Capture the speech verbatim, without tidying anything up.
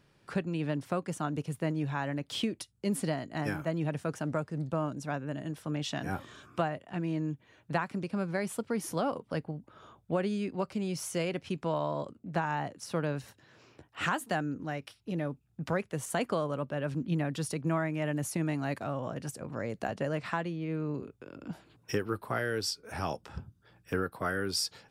couldn't even focus on because then you had an acute incident and yeah. then you had to focus on broken bones rather than inflammation. Yeah. But I mean, that can become a very slippery slope. Like, what do you, what can you say to people that sort of has them like, you know, break the cycle a little bit of, you know, just ignoring it and assuming like, oh, well, I just overate that day. Like, how do you? Uh... It requires help. It requires